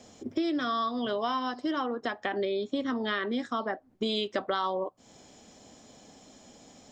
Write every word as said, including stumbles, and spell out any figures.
พี่น้องหรือว่าที่เรารู้จักกันในที่ทำงานที่เขาแบบดีกับเรา